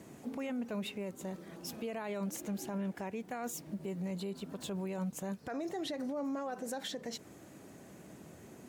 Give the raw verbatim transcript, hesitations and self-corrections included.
Kupujemy tą świecę, wspierając tym samym Caritas, biedne dzieci potrzebujące. Pamiętam, że jak byłam mała, to zawsze ta